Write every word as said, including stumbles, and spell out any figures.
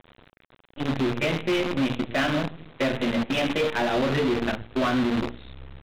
insurgente mexicano perteneciente a la Orden de San Juan de Dios.